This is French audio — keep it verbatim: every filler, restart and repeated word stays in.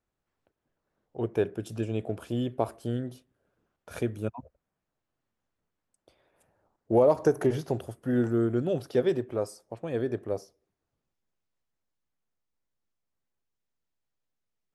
Hôtel, petit déjeuner compris, parking, très bien. Ou alors peut-être que juste on trouve plus le, le nom, parce qu'il y avait des places. Franchement, il y avait des places.